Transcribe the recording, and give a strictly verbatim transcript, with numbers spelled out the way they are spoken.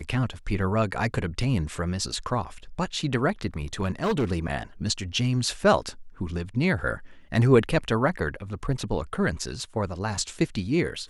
account of Peter Rugg I could obtain from Missus Croft, but she directed me to an elderly man, Mister James Felt, who lived near her, and who had kept a record of the principal occurrences for the last fifty years.